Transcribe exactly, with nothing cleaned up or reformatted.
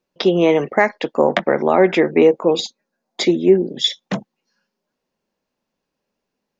making it impractical for larger vehicles to use.